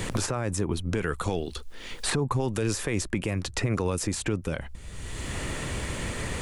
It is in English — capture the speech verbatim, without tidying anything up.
Besides, it was bitter cold. So cold that his face began to tingle as he stood there.